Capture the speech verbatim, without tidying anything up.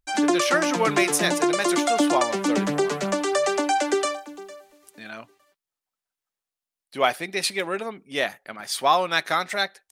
The Scherzer one made sense, and the Mets are still swallowing thirty-four. You know? Do I think they should get rid of him? Yeah. Am I swallowing that contract?